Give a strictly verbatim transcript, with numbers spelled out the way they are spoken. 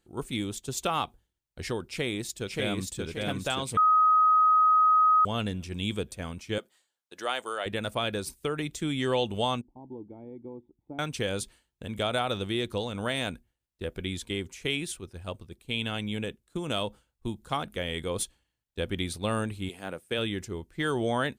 refused to stop. A short chase took chase them to the ten thousand one in Geneva Township. The driver, identified as thirty-two-year-old Juan Pablo Gallegos Sanchez, then got out of the vehicle and ran. Deputies gave chase with the help of the canine unit Kuno, who caught Gallegos. Deputies learned he had a failure to appear warrant